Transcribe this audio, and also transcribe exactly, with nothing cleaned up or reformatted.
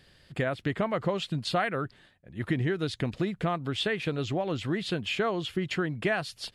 Become a Coast Insider, and you can hear this complete conversation as well as recent shows featuring guests